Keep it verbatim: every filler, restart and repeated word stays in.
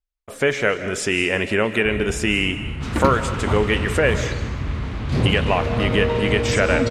a fish out in the sea, and if you don't get into the sea first to go get your fish, you get locked. You get you get shut out.